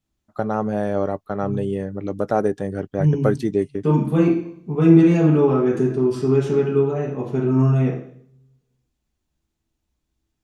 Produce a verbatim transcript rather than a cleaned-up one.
आपका नाम है और आपका नाम नहीं है, मतलब बता देते हैं घर पे आके हम्म। पर्ची देके। तो वही वही मेरे यहाँ भी लोग आ गए थे, तो सुबह सवेरे लोग आए और फिर उन्होंने